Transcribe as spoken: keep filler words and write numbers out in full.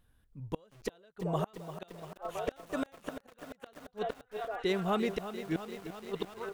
बस चालक महा तेव्हा मी